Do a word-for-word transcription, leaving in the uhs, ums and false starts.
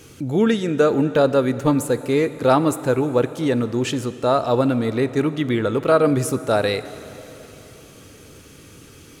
ಗೂಳಿಯಿಂದ ಉಂಟಾದ ವಿಧ್ವಂಸಕ್ಕೆ ಗ್ರಾಮಸ್ಥರು ವರ್ಕಿಯನ್ನು ದೂಷಿಸುತ್ತಾ ಅವನ ಮೇಲೆ ತಿರುಗಿ ಬೀಳಲು ಪ್ರಾರಂಭಿಸುತ್ತಾರೆ.